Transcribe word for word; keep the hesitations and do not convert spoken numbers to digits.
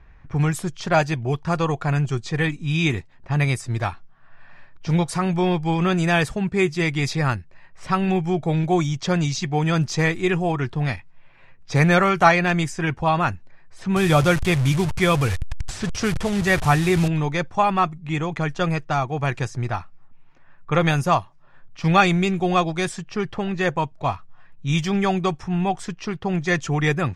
부품을 수출하지 못하도록 하는 조치를 이 일 단행했습니다. 중국 상무부는 이날 홈페이지에 게시한 상무부 공고 이천이십오 년 제일 호를 통해 제너럴 다이나믹스를 포함한 이십팔 개 미국 기업을 수출 통제 관리 목록에 포함하기로 결정했다고 밝혔습니다. 그러면서 중화인민공화국의 수출 통제법과 이중용도 품목 수출 통제 조례 등